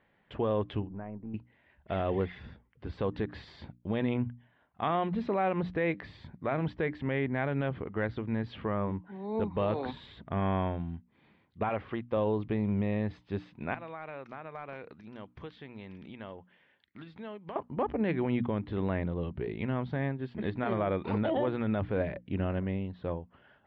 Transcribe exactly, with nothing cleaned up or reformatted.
twelve to ninety uh, with the Celtics winning. Um, just a lot of mistakes, a lot of mistakes made. Not enough aggressiveness from Ooh. the Bucks. Um, a lot of free throws being missed. Just not a lot of, not a lot of, you know, pushing and you know, just, you know, bump, bump a nigga when you go into the lane a little bit. You know what I'm saying? Just it's not a lot of, it wasn't enough of that. You know what I mean? So,